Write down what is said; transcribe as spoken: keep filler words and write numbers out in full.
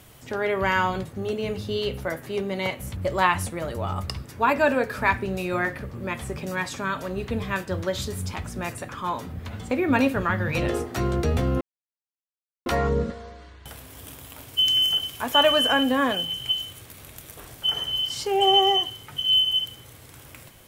Stir it around, medium heat for a few minutes. It lasts really well. Why go to a crappy New York Mexican restaurant when you can have delicious Tex-Mex at home? Save your money for margaritas. I thought it was undone. Shit.